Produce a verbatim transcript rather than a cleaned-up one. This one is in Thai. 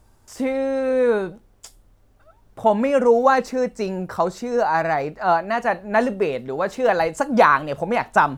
ชื่อผมไม่รู้ว่าชื่อจริงเขาชื่ออะไรเอ่อน่าจะนฤเบศหรือว่าชื่ออะไรสักอย่างเนี่ยผมไม่อยากจ